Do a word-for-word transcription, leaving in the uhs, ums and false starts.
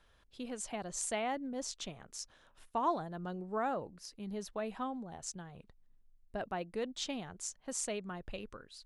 He has had a sad mischance, fallen among rogues in his way home last night, but by good chance has saved my papers.